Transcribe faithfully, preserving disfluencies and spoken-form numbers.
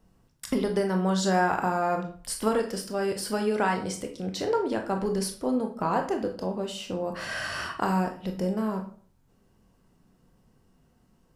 людина може а, створити свою, свою реальність таким чином, яка буде спонукати до того, що а, людина